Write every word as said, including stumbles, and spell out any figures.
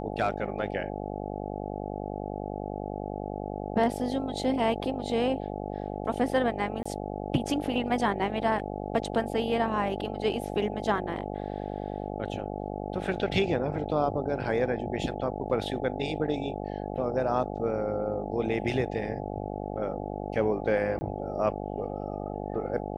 तो क्या करना क्या है? वैसे जो मुझे है कि मुझे प्रोफेसर बनना है, मीन्स टीचिंग फील्ड में जाना है। मेरा बचपन से ये रहा है कि मुझे इस फील्ड में जाना है। अच्छा, तो फिर तो ठीक है ना। फिर तो आप अगर हायर एजुकेशन तो आपको परस्यू करनी ही पड़ेगी। तो अगर आप वो ले भी लेते हैं, क्या बोलते हैं, आप